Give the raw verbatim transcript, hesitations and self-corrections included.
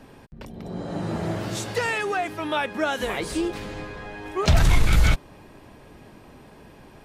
Stay away from my brothers! Mikey?